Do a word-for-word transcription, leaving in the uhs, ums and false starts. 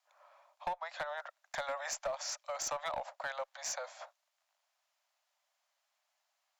How many calories does a serving of Kueh Lapis have?